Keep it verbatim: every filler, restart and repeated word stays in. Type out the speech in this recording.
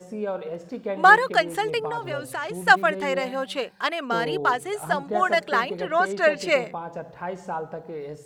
મારો કન્સલ્ટિંગનો વ્યવસાય સફળ થઈ રહ્યો છે અને મારી પાસે સંપૂર્ણ ક્લાયન્ટ રોસ્ટર છે.